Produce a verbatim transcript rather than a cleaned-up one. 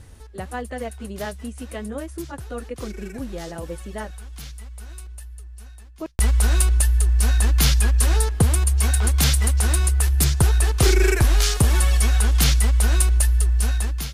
La falta de actividad física no es un factor que contribuye a la obesidad.